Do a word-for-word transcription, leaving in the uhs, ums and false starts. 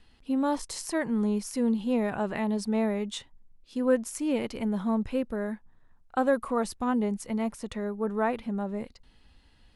He must certainly soon hear of Anna's marriage. He would see it in the home paper. Other correspondents in Exeter would write him of it.